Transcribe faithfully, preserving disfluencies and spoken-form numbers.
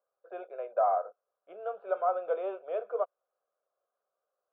இணைந்தார். இன்னும் சில மாதங்களில் மேற்கு